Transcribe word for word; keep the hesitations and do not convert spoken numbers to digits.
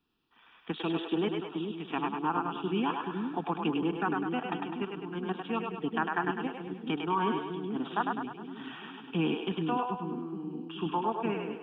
que son los que leen sí, que se abandonaron a su día, o porque directamente hay que hacer una inversión de tal calibre que no es interesante. Eh, esto mm, supongo que